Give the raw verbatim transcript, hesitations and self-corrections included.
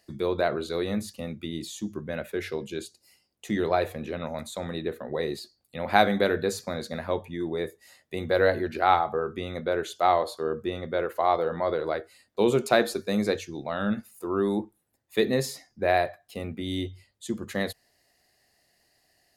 to build that resilience can be super beneficial just to your life in general in so many different ways. You know, having better discipline is going to help you with being better at your job or being a better spouse or being a better father or mother. Like those are types of things that you learn through fitness that can be super transformative.